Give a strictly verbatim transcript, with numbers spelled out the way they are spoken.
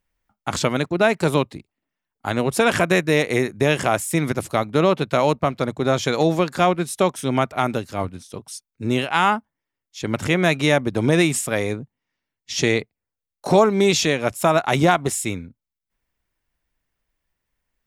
עכשיו, הנקודה היא כזאת, אני רוצה לחדד דרך הסין ודווקא הגדולות, את עוד פעם את הנקודה של overcrowded stocks, לעומת undercrowded stocks. נראה שמתחילים להגיע, בדומה לישראל, שכל מי שרצה, היה בסין,